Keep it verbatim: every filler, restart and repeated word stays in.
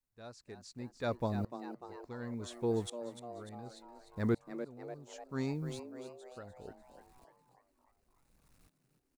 Dusk had sneaked up on them. The clearing was full of grayness, and between the woman's screams, crackled.